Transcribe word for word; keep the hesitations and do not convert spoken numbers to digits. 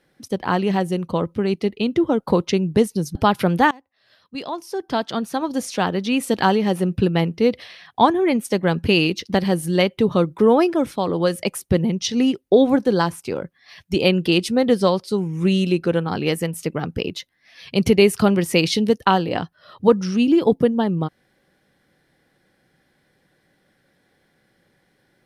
that Alia has incorporated into her coaching business. Apart from that, we also touch on some of the strategies that Alia has implemented on her Instagram page that has led to her growing her followers exponentially over the last year. The engagement is also really good on Alia's Instagram page. In today's conversation with Alia, what really opened my mind